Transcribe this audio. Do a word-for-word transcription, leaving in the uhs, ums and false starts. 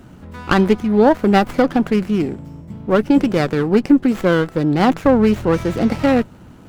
I'm Vicki Wolf for Nats Hill Country View. Working together, we can preserve the natural resources and heritage